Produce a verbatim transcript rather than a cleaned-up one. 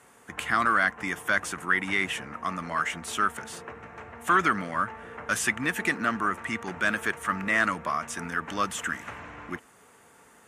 to counteract the effects of radiation on the Martian surface. Furthermore, a significant number of people benefit from nanobots in their bloodstream,